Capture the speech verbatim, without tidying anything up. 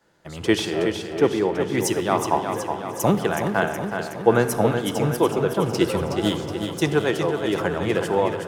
点名支持，这比我们预计的要好。总体来看，我们从已经做出的政绩去努力，竞争对手可以很容易地说